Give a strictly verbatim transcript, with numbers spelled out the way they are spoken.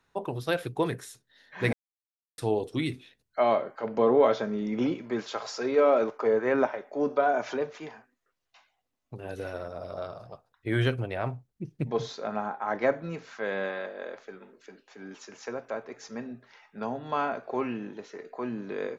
موقف قصير في الكوميكس، لكن هو طويل. اه كبروه عشان يليق بالشخصية القيادية اللي هيقود بقى افلام فيها. هذا هيو جاكمان يا عم. بص انا عجبني في في الم- في في السلسله بتاعت اكس مين ان هما كل س- كل